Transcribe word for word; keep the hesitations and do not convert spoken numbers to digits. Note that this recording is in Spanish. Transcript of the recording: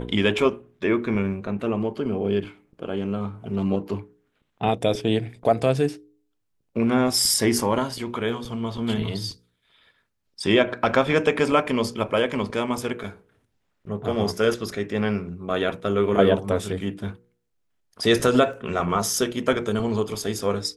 Y de hecho, te digo que me encanta la moto y me voy a ir para allá en la, en la moto. Ah, te vas a ir. ¿Cuánto haces? Unas seis horas, yo creo, son más o Sí. menos. Sí, ac- acá fíjate que es la que nos, la playa que nos queda más cerca. No como Ajá. ustedes, pues que ahí tienen Vallarta luego, luego, Vallarta, más sí. cerquita. Sí, esta es la, la más cerquita que tenemos nosotros, seis horas.